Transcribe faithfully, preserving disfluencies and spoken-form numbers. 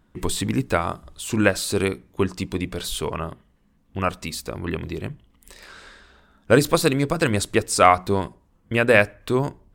possibilità sull'essere quel tipo di persona, un artista, vogliamo dire. La risposta di mio padre mi ha spiazzato, mi ha detto